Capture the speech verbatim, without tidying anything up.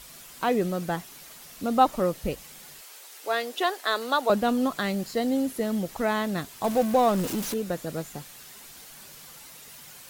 awe meba meba korope wantwan amma bodam no ankyerɛ ne nsɛm mu koraa na ɔbobɔɔ no ikyi basabasa